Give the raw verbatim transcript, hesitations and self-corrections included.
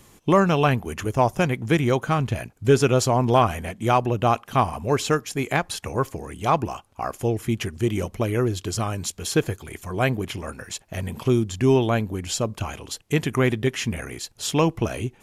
Learn a language with authentic video content. Visit us online at yabla dot com or search the App Store for Yabla. Our full-featured video player is designed specifically for language learners and includes dual language subtitles, integrated dictionaries, slow play,